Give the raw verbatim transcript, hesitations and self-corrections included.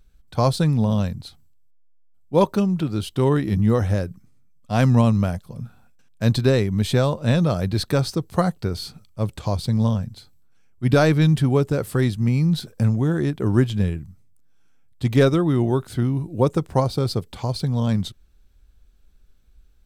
Tossing Lines. Welcome to The Story in Your Head. I'm Ron Macklin, and today Michelle and I discuss the practice of tossing lines. We dive into what that phrase means and where it originated. Together we will work through what the process of tossing lines